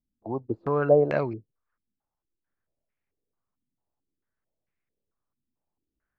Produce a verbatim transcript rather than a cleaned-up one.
موجود بس هو قليل قوي.